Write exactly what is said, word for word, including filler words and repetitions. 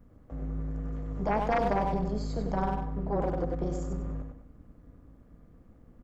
Да-да-да, иди сюда, города песня.